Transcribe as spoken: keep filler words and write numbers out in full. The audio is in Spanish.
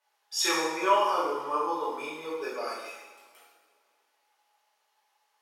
se unió a los nuevos dominios de Valle.